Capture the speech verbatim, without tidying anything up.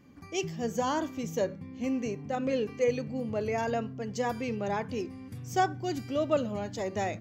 एक हजार फीसद हिंदी, तमिल, तेलुगु, मलयालम, पंजाबी, मराठी सब कुछ ग्लोबल होना चाहिए।